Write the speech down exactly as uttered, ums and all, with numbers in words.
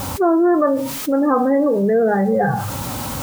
มันมันทำให้หนูเหนื่อยอ่ะ